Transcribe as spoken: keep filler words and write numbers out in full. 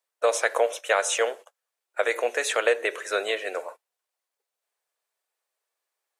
dans sa conspiration, avait compté sur l'aide des prisonniers génois.